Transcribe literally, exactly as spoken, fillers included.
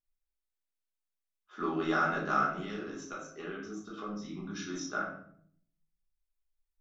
Floriane Daniel ist das älteste von sieben Geschwistern.